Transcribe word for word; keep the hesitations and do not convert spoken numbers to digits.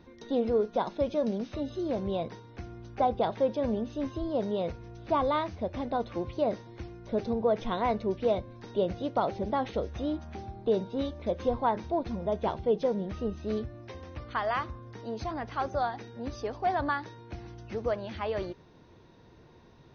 进入缴费证明信息页面。在缴费证明信息页面下拉可看到图片，可通过长按图片点击保存到手机，点击可切换不同的缴费证明信息。好啦，以上的操作您学会了吗？如果您还有疑